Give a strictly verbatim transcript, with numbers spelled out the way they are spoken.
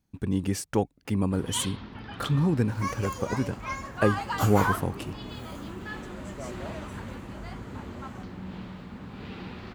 ꯀꯝꯄꯅꯤꯒꯤ ꯁ꯭ꯇꯣꯛꯀꯤ ꯃꯃꯜ ꯑꯁꯤ ꯈꯪꯍꯧꯗꯅ ꯍꯟꯊꯔꯛꯄ ꯑꯗꯨꯗ ꯑꯩ ꯑꯋꯥꯕ ꯐꯥꯎꯈꯤ ꯫